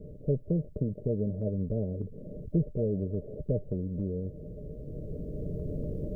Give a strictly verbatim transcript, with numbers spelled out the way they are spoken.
Her first two children having died, this boy was especially dear.